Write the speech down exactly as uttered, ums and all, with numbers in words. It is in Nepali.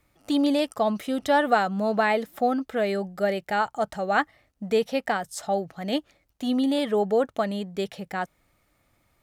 तिमीले कम्प्युटर वा मोबाइल फोन प्रयोग गरेका अथवा देखेका छौ भने तिमीले रोबोट पनि देखेका छौ।